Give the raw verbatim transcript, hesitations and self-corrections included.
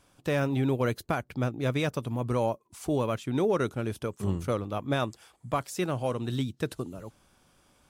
Det är en juniorexpert, men jag vet att de har bra forwardsjuniorer att kunna lyfta upp från mm. Frölunda. Men backsidan har de det lite tunnare.